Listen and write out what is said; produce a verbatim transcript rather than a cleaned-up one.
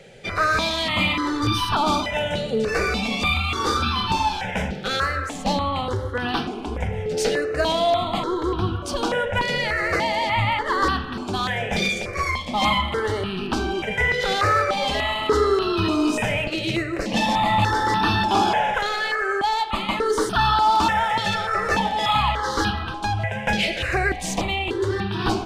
I'm sorry. I'm so afraid to go to bed at night, afraid of losing you. I love you so much, it hurts me.